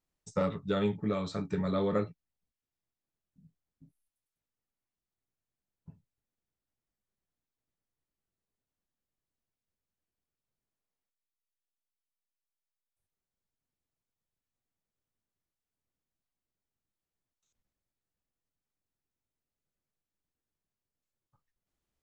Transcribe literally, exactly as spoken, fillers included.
estar ya vinculados al tema laboral.